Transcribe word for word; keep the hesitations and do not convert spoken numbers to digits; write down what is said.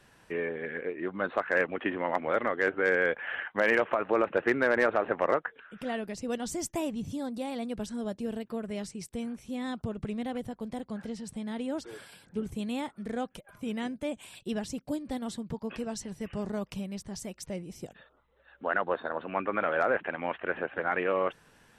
y un mensaje muchísimo más moderno, que es de veniros para el pueblo este fin de venidos al Sepo Rock. Claro que sí. Bueno, sexta edición ya, el año pasado batió récord de asistencia, por primera vez a contar con tres escenarios, Dulcinea, Rock Cinante y Basí. Cuéntanos un poco qué va a ser Sepo Rock en esta sexta edición. Bueno, pues tenemos un montón de novedades, tenemos tres escenarios